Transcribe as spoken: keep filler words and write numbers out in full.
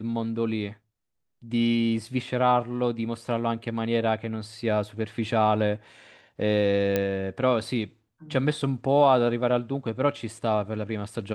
mondo lì, di sviscerarlo, di mostrarlo anche in maniera che non sia superficiale. Eh, però sì, ci ha messo un po' ad arrivare al dunque, però ci stava per la prima stagione.